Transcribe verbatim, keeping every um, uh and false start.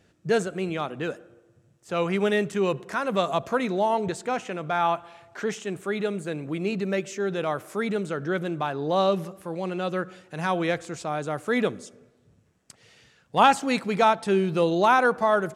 doesn't mean you ought to do it. So he went into a kind of a, a pretty long discussion about Christian freedoms, and we need to make sure that our freedoms are driven by love for one another and how we exercise our freedoms. Last week we got to the latter part of